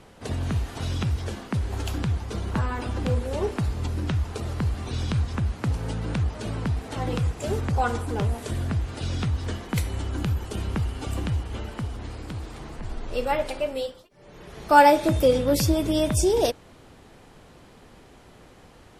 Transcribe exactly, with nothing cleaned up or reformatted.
আর হলুদ আর একটু কর্নফ্লাওয়ার। এবার এটাকে মেখে কড়াইতে তেল বসিয়ে দিয়েছি।